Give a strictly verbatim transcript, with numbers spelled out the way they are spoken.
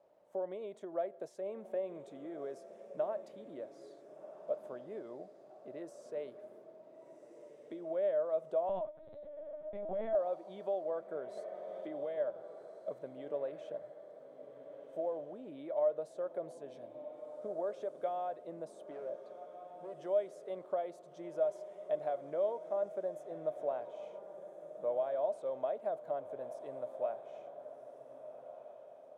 For me to write the same thing to you is not tedious, but for you it is safe. Beware of dogs. Beware of evil workers. Beware of the mutilation. For we are the circumcision, who worship God in the Spirit, rejoice in Christ Jesus, and have no confidence in the flesh, though I also might have confidence in the flesh.